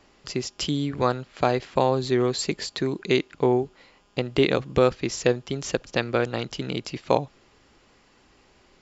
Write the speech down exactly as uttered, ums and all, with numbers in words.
is T one five four Zero six two eight O and Date of birth IS seventeen September nineteen eighty four